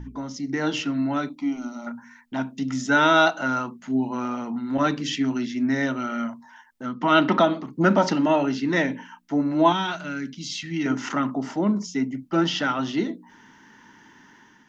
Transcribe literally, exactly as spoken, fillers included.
Je considère chez moi que euh, la pizza, euh, pour euh, moi qui suis originaire, euh, euh, pas- en tout cas, même pas seulement originaire, pour moi euh, qui suis euh, francophone, c'est du pain chargé